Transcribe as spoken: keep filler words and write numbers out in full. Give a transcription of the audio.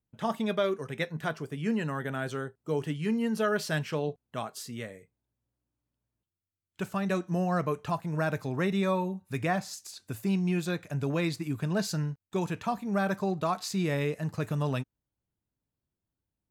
talking about or to get in touch with a union organizer, go to unions are essential dot c a. To find out more about Talking Radical Radio, the guests, the theme music, and the ways that you can listen, go to talking radical dot c a and click on the link.